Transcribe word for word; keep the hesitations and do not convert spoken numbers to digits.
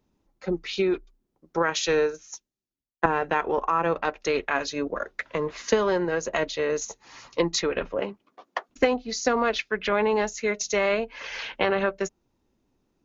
compute brushes uh, that will auto-update as you work and fill in those edges intuitively. Thank you so much for joining us here today, and I hope this